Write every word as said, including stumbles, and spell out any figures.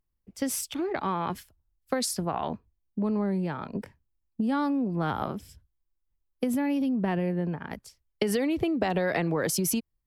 to start off, first of all, when we're young, young love, is there anything better than that? Is there anything better and worse? You see,